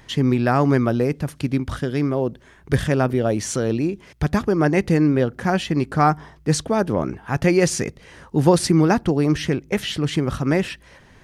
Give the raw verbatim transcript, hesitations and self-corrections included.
שמילא וממלא תפקידים בכירים מאוד בחיל האוויר הישראלי, פתח במנהטן מרכז שנקרא The Squadron, הטייסת, ובו סימולטורים של אף שלושים וחמש,